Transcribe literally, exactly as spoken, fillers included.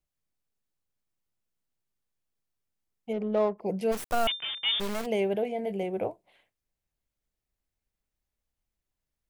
Qué loco. Yo estaba en el Ebro y en el Ebro